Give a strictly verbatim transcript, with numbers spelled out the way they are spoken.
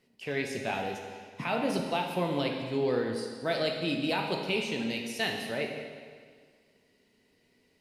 curious about is, how does a platform like yours, right, like the, the application makes sense, right?